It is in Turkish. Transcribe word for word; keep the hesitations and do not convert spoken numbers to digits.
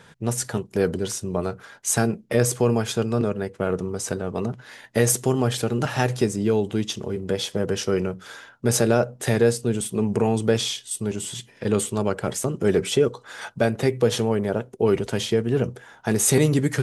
Nasıl kanıtlayabilirsin bana? Sen e-spor maçlarından örnek verdin mesela bana. E-spor maçlarında herkes iyi olduğu için oyun beş ve beş oyunu. Mesela T R sunucusunun bronz beş sunucusu Elos'una bakarsan öyle bir şey yok. Ben tek başıma oynayarak oyunu taşıyabilirim. Hani senin gibi